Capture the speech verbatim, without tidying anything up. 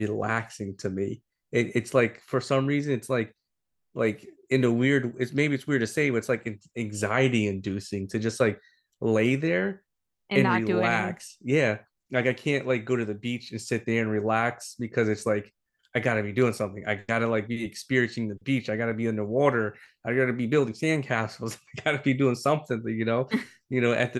relaxing to me. It, it's like, for some reason, it's like, like in a weird, it's maybe it's weird to say, but it's like anxiety inducing to just like lay there and, and not relax. Do yeah. Like I can't like go to the beach and sit there and relax because it's like, I gotta be doing something. I gotta like be experiencing the beach. I gotta be underwater. I gotta be building sandcastles. I gotta be doing something, you know, you know, at the